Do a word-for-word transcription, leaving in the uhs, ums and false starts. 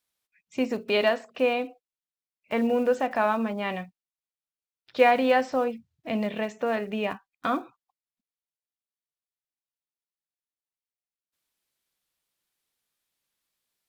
Si supieras que el mundo se acaba mañana, ¿qué harías hoy en el resto del día? ¿Ah?